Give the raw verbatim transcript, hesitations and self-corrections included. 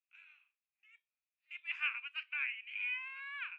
นี่นี่ไปหามาจากไหนเนี่ย